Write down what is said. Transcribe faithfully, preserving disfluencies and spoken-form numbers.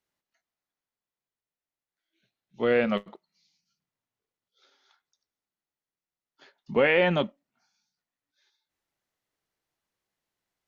Bueno, bueno,